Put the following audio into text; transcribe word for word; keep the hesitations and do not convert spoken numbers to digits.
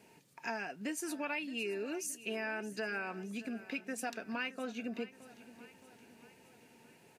Uh, this is what I use, and um, you can pick this up at Michael's. You can pick